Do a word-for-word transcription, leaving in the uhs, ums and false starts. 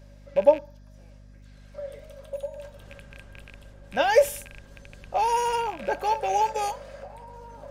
Bobong. Nice! Oh, the combo wombo!